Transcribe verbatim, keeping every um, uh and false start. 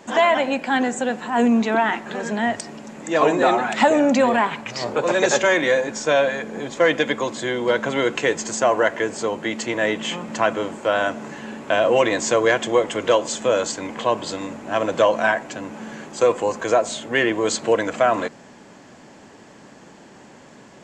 It's there that you kind of sort of honed your act, wasn't it? Yeah, honed, well, in, act, honed yeah. your act. Well, in Australia, it's uh, it was very difficult to, because uh, we were kids, to sell records or be teenage type of uh, uh, audience. So we had to work to adults first in clubs and have an adult act and so forth, because that's really we were supporting the family.